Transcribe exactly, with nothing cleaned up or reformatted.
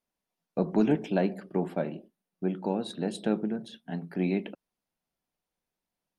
A bullet-like profile will cause less turbulence and create a